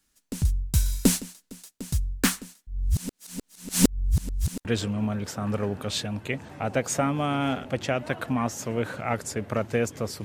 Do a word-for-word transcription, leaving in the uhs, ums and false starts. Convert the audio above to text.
Режимом Олександра Лукашенки, а так само початок масових акцій протесту